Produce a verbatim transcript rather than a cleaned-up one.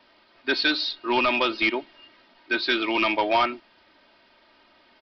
this is row number zero, this is row number one,